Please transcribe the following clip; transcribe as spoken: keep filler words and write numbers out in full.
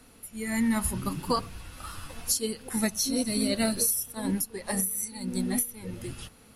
Diane avuga ko kuva kera yari asanzwe aziranye na Senderi.